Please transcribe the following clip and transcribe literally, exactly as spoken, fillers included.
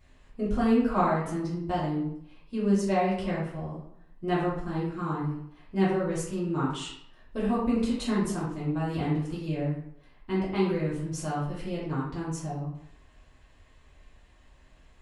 In playing cards and in betting, he was very careful, never playing high, never risking much, but hoping to turn something by the end of the year, and angry with himself if he had not done so.